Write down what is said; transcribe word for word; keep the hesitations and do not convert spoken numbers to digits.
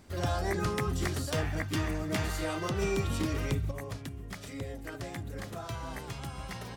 Tra le luci sempre più noi siamo amici.